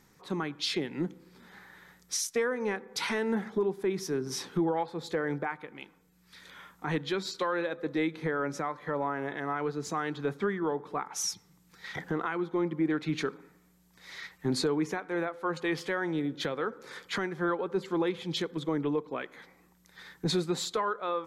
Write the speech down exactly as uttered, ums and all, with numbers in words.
to my chin, staring at ten little faces who were also staring back at me. I had just started at the daycare in South Carolina, and I was assigned to the three-year-old class, and I was going to be their teacher. And so we sat there that first day staring at each other, trying to figure out what this relationship was going to look like. This was the start of